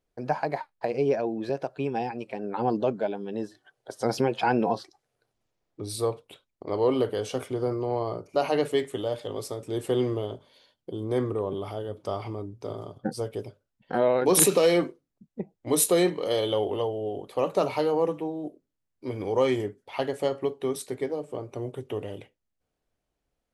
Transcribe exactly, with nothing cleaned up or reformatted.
ده حاجة حقيقية أو ذات قيمة يعني، كان عمل ضجة لما نزل، بس أنا ما سمعتش عنه أصلا. بالظبط، انا بقول لك يا شكل ده ان هو تلاقي حاجه فيك في الاخر، مثلا تلاقي فيلم آه، النمر ولا حاجه بتاع احمد آه، زكي ده. اه بص طيب، بص طيب آه، لو لو اتفرجت على حاجه برضو من قريب، حاجه فيها بلوت تويست كده، فانت ممكن تقولها لي.